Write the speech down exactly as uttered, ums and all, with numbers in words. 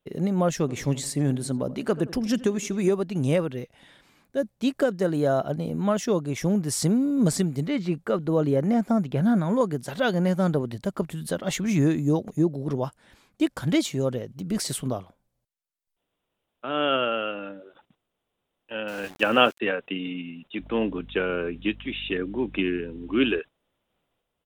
ni marsho ki shonji simi de samba di kapte trukju to shibu yobati ngebre da di kapdel ya ani marsho ki shong de sim masim de ji kapdwal ya ne thang de gana nang lo ge zara ge ne thang de da kapte zara shibu yo yo gugurwa di khande chi yore di big se sundalo ah eh jana se ya di jikdong go ja yitu shegu ge ngule